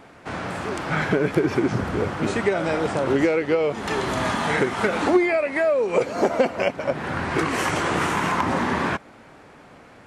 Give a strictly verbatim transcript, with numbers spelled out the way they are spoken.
You should get on that other side. We gotta go. We gotta go.